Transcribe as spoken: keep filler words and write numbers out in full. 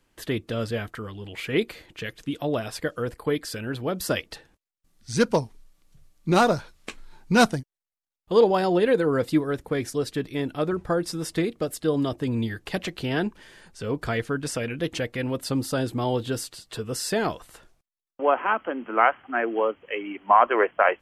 The state does after a little shake. Check the Alaska Earthquake Center's website. Zippo. Nada. Nothing. A little while later, there were a few earthquakes listed in other parts of the state, but still nothing near Ketchikan. So Kiefer decided to check in with some seismologists to the south. What happened last night was a moderate-sized